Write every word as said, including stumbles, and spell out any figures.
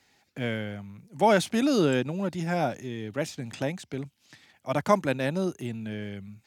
Øh, hvor jeg spillede øh, nogle af de her øh, Ratchet and Clank-spil. Og der kom blandt andet en, øh,